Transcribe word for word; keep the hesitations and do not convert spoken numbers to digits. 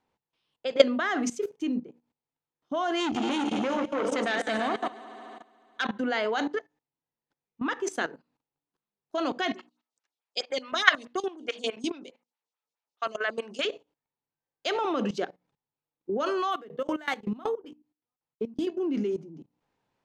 eɗen mbawi siftinde hooreji leydi Léopold Sédar Senghor, Abdoulaye Wade, Macky Sall, kono kadi eɗen mbawi tongude hen yimɓe hono Lamine Gueye e Mamadou Dia wonnoɓe dowlaji mawɗi e jiiɓundi leydi ndi.